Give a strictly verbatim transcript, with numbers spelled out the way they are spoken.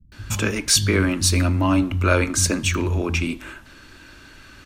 After experiencing a mind-blowing sensual orgy,